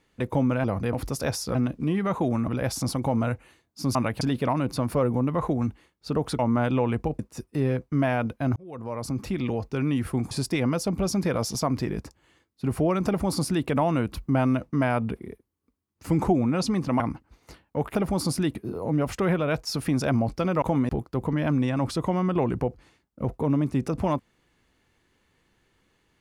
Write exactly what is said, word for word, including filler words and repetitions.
det kommer, eller det är oftast S, en ny version, eller S som kommer som andra kan se likadan ut som föregående version. Så det också kommer Lollipop med en hårdvara som tillåter ny funktionssystemet som presenteras samtidigt. Så du får en telefon som ser likadan ut men med funktioner som inte de kan. Och telefon som ser lik, om jag förstår hela rätt så finns M åtta idag kommit och då kommer ju M nio också komma med Lollipop. Och om de inte hittat på något